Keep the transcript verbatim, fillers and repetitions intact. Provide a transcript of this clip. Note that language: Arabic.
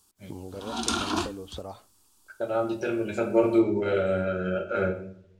مم، جربته كان حلو بصراحة. كان عندي الترم اللي فات برضو آه، آه،